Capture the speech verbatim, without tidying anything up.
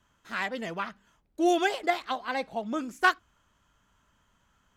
หายไปไหนวะกูไม่ได้เอาอะไรของมึงสัก